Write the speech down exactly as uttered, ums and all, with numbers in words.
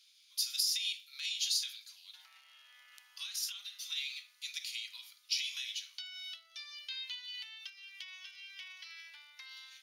to the C major seven chord, I started playing in the key of G major.